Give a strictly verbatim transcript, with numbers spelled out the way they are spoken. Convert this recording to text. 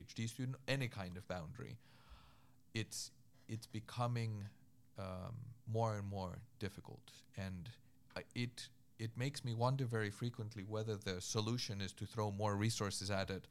PhD student, any kind of boundary, it's it's becoming um, more and more difficult, and it it makes me wonder very frequently whether the solution is to throw more resources at it